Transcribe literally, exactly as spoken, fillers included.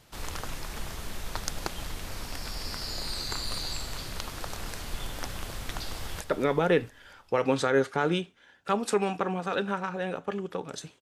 Tetap ngabarin, walaupun sehari sekali, kamu selalu mempermasalahin hal-hal yang nggak perlu, tau gak sih?